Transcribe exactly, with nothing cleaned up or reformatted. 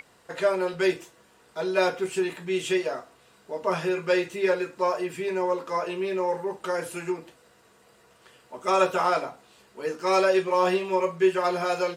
كان البيت ألا تشرك بي شيئا وطهر بيتي للطائفين والقائمين والركع السجود. وقال تعالى: وإذ قال إبراهيم رب اجعل هذا